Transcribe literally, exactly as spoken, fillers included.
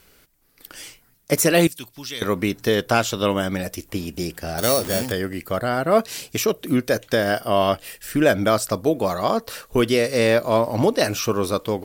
Egyszer elhívtuk Puzsér Robit társadalomelméleti té dé ká-ra, az ELTE jogi karára, és ott ültette a fülembe azt a bogarat, hogy a, a modern sorozatok